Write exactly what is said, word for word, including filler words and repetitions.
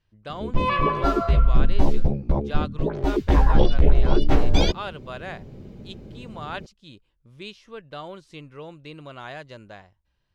Down syndrome दे बारे च जागरूकता पैदा करने आस्तै हर ब'रै इक्की मार्च गी विश्व डाउन सिंड्रोम दिन मनाया जंदा ऐ।